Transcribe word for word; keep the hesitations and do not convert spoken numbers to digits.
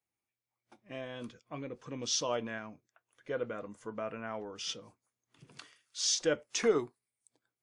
And I'm going to put them aside now. Forget about them for about an hour or so. Step two,